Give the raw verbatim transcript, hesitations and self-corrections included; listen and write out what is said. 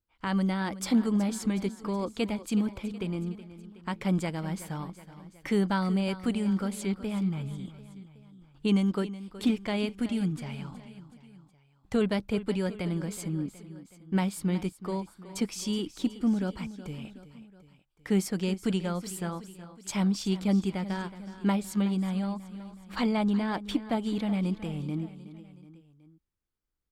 아무나 천국 말씀을 듣고 깨닫지 못할 때는 악한 자가 와서 그 마음에 뿌리운 것을 빼앗나니 이는 곧 길가에 뿌리운 자요. 돌밭에 뿌리웠다는 것은 말씀을 듣고 즉시 기쁨으로 받되 그 속에 뿌리가 없어 잠시 견디다가 말씀을 인하여 환난이나 핍박이 일어나는 때에는